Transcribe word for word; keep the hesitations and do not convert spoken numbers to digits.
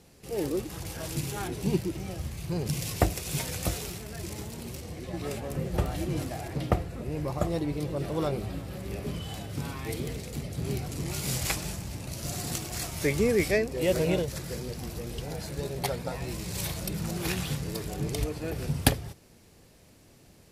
Ini bahannya dibikin pantulang. Tenggiri kan? Iya tenggiri. Sudah yang bilang tadi.